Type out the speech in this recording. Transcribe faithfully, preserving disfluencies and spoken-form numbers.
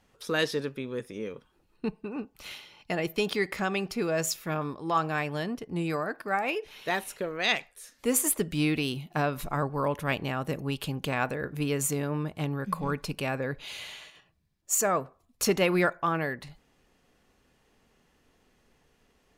Pleasure to be with you. And I think you're coming to us from Long Island, New York, right? That's correct. This is the beauty of our world right now, that we can gather via Zoom and record mm-hmm. together. So today we are honored